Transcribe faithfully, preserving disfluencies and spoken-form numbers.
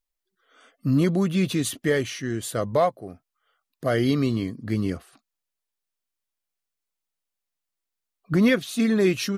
Не будите спящую собаку по имени Гнев. Гнев — сильное чувство.